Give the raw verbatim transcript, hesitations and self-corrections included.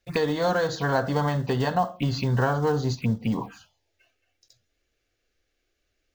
El interior es relativamente llano y sin rasgos distintivos.